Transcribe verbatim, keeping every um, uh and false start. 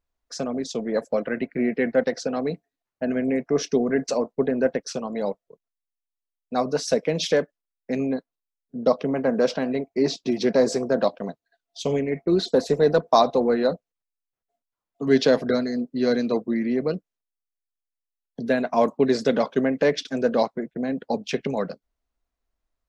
taxonomy. So we have already created the taxonomy and we need to store its output in the taxonomy output. Now the second step in document understanding is digitizing the document. So we need to specify the path over here, which I've done in here in the variable. Then output is the document text and the document object model.